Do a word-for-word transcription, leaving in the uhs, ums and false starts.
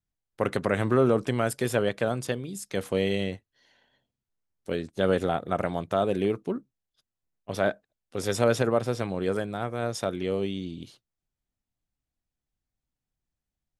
Porque, por ejemplo, la última vez que se había quedado en semis, que fue, pues ya ves, la, la remontada de Liverpool. O sea, pues esa vez el Barça se murió de nada, salió y